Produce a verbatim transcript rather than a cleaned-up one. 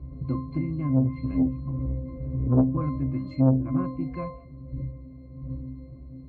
Doctrina del nacionalismo. Una fuerte tensión dramática